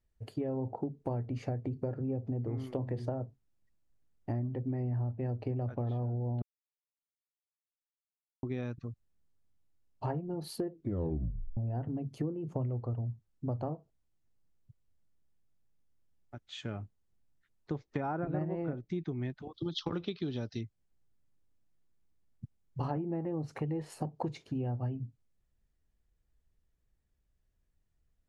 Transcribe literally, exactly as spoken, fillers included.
किया, वो खूब पार्टी शार्टी कर रही है अपने हम्म दोस्तों के हम्म, साथ। एंड मैं यहाँ पे अकेला पड़ा अच्छा, हुआ हूँ। हो गया है तो। भाई मैं उससे, यार मैं क्यों नहीं फॉलो करूँ, बताओ। अच्छा, तो प्यार अगर वो मैंने, करती तुम्हें तो वो तुम्हें छोड़ के क्यों जाती? भाई मैंने उसके लिए सब कुछ किया भाई।